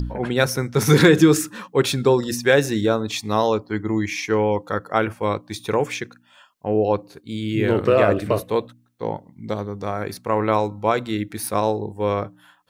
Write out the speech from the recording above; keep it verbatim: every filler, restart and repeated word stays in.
У меня с Intel Radius очень долгие связи, я начинал эту игру еще как альфа-тестировщик, вот, и ну, да, я альфа. один из тот, кто, да-да-да, исправлял баги и писал в